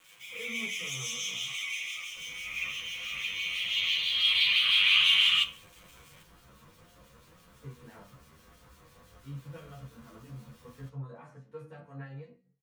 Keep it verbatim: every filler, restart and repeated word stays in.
Sí, claro. Y tú también vas a pensar lo mismo, porque es como de, ah, que si tú estás con alguien